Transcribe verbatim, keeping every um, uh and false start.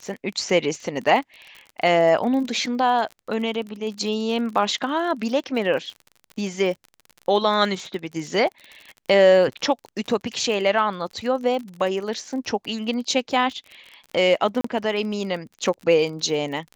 bahsettin. üç serisini de. Eee, onun dışında önerebileceğim başka ha, Black Mirror dizi. Olağanüstü bir dizi. Eee, çok ütopik şeyleri anlatıyor ve bayılırsın. Çok ilgini çeker. Eee, adım kadar eminim çok beğeneceğine.